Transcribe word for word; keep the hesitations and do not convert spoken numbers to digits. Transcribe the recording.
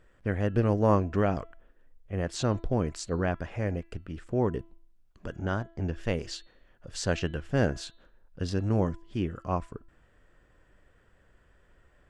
There had been a long drought, and at some points the Rappahannock could be forded, but not in the face of such a defense as the North here offered.